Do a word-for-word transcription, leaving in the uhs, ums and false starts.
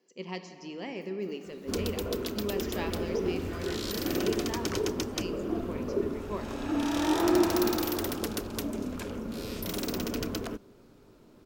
It had to delay the release of the data. U S travelers made more than thirty-eight thousand complaints, according to the report.